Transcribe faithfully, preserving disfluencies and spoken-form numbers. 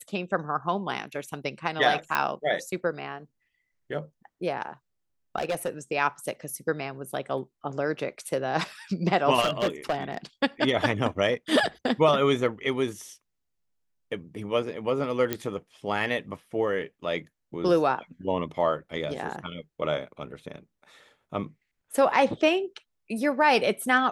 came from her homeland or something, kind of yes, like how right. Superman. Yep. Yeah. Well, I guess it was the opposite because Superman was like a, allergic to the metal well, from this planet. Yeah, I know, right? Well, it was a, it was, it, he wasn't, it wasn't allergic to the planet before it like was blew up, like, blown apart. I guess yeah. is kind of what I understand. Um. So I think you're right. It's not